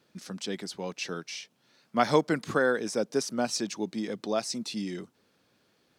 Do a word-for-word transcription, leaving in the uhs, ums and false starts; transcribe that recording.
from Jacobswell Church. My hope and prayer is that this message will be a blessing to you